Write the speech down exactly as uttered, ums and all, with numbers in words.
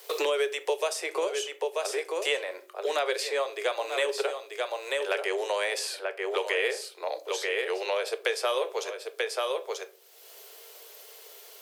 Nueve tipos básicos, nueve tipos básicos tienen una versión, digamos, una neutra, versión, digamos, neutra, en la que uno es la que uno lo que es, es ¿no? Pues lo que sí, es, uno es el pensador, pues es el pensador, pues